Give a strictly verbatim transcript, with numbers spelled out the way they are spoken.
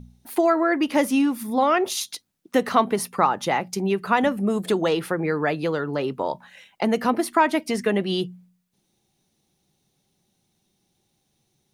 forward because you've launched the Compass Project and you've kind of moved away from your regular label. And the Compass Project is going to be